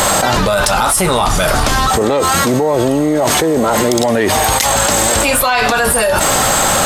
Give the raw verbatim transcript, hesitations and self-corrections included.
but uh, I've seen a lot better. So look, you boys in New York City might need one of these. He's like, what is it?